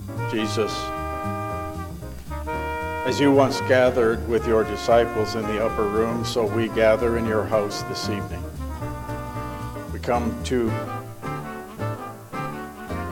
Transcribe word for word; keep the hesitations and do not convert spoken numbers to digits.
Jesus, as you once gathered with your disciples in the upper room, so we gather in your house this evening. We come to